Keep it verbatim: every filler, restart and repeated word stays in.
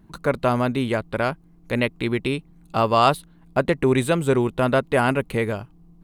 ਉਪਭੋਗਕਰਤਾਵਾਂ ਦੀ ਯਾਤਰਾ, ਕਨੈਕਟੀਵਿਟੀ, ਆਵਾਸ ਅਤੇ ਟੂਰਿਜ਼ਮ ਜ਼ਰੂਰਤਾਂ ਦਾ ਧਿਆਨ ਰੱਖੇਗਾ।